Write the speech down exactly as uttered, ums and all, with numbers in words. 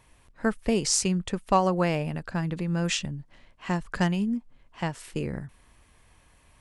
Her face seemed to fall away in a kind of emotion, half cunning, half fear.